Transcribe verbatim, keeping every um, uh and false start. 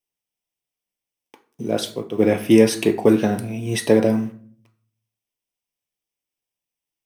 las fotografías que cuelgan en Instagram